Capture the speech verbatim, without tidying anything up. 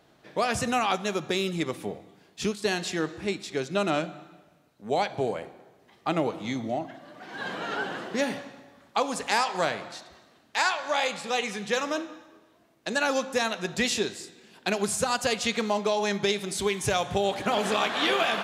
Right? I said, no, no, I've never been here before. She looks down, she repeats. She goes, no, no, white boy, I know what you want. Yeah. I was outraged. Outraged, ladies and gentlemen. And then I looked down at the dishes, and it was satay chicken, Mongolian beef, and sweet and sour pork, and I was like, you have